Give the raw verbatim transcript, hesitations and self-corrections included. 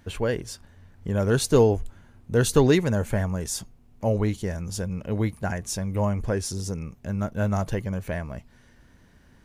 ways. You know, they're still they're still leaving their families on weekends and weeknights and going places and, and, not, and not taking their family.